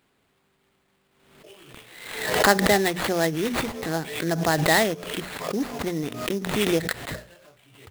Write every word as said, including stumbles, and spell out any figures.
Когда на человечество нападает искусственный интеллект.